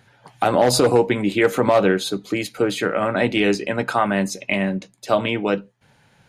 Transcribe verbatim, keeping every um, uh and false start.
I'm also hoping to hear from others, so please post your own ideas in the comments and tell me what